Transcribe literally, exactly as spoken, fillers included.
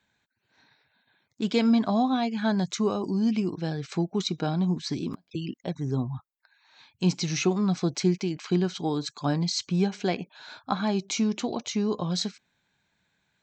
Igennem en årrække har natur og udeliv været i fokus i børnehuset Im og Kiel af Hvidovre. Institutionen har fået tildelt Friluftsrådets grønne spireflag og har i tyve toogtyve også